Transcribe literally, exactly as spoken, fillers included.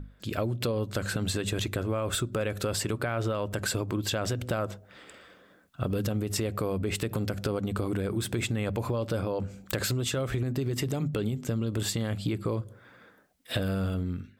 auto, tak jsem si začal říkat, wow, super, jak to asi dokázal, tak se ho budu třeba zeptat. A byly tam věci jako běžte kontaktovat někoho, kdo je úspěšný a pochvalte ho. Tak jsem začal všechny ty věci tam plnit, tam byly prostě nějaký jako um,